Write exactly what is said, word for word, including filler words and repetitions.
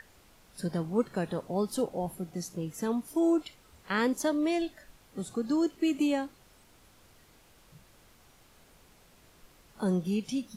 So the woodcutter also offered the snake some food and some milk. उसको दूध भी दिया. अंगीठी